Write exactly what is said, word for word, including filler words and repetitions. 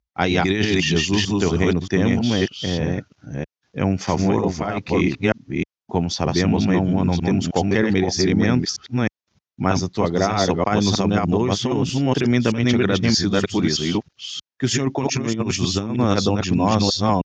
a Igreja de Jesus do Teu Reino temos, é, é, é um favor, Pai, que, como sabemos, não, não temos qualquer merecimento, né? Mas a Tua graça, Pai, nos amou e somos tremendamente agradecidos por isso. Que o Senhor continue nos usando, a cada um de nós,